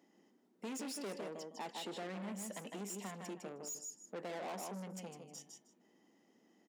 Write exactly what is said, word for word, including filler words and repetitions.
These are stabled at Shoeburyness and East Ham depots, where they are also maintained.